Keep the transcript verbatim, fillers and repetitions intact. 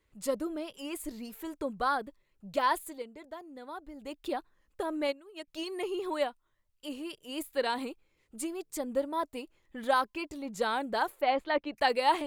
ਜਦੋਂ ਮੈਂ ਇਸ ਰੀਫਿਲ ਤੋਂ ਬਾਅਦ ਗੈਸ ਸਿਲੰਡਰ ਦਾ ਨਵਾਂ ਬਿੱਲ ਦੇਖਿਆ ਤਾਂ ਮੈਨੂੰ ਯਕੀਨ ਨਹੀਂ ਹੋਇਆ! ਇਹ ਇਸ ਤਰ੍ਹਾਂ ਹੈ ਜਿਵੇਂ ਚੰਦਰਮਾ 'ਤੇ ਰਾਕੇਟ ਲਿਜਾਣ ਦਾ ਫੈਸਲਾ ਕੀਤਾ ਗਿਆ ਹੈ!